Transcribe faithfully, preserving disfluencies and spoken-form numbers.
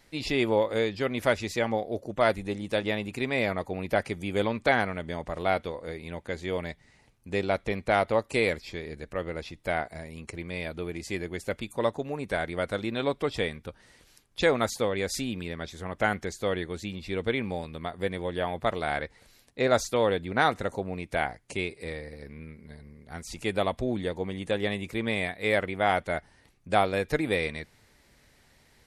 Dicevo, eh, giorni fa ci siamo occupati degli italiani di Crimea, una comunità che vive lontano, ne abbiamo parlato eh, in occasione dell'attentato a Kerch, ed è proprio la città eh, in Crimea dove risiede questa piccola comunità, arrivata lì nell'Ottocento. C'è una storia simile, ma ci sono tante storie così in giro per il mondo, ma ve ne vogliamo parlare. È la storia di un'altra comunità che, eh, anziché dalla Puglia come gli italiani di Crimea, è arrivata dal Triveneto.